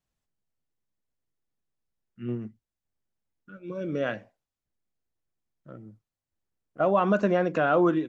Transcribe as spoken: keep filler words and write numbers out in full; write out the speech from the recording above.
امم. المهم يعني. آه. هو عامة يعني كأول